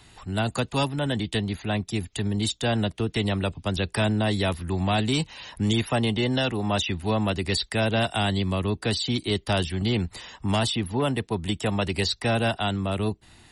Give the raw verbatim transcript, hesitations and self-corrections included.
Nankatoavina nandritra ny filan-kevitry minista natao teny amin'ny lampam-panjakana Yavlomaly ny fanendrena ro masivoa Madagasikara any Maroka sy Etats-Unis. Masivoa ny Republika Madagasikara any Maroka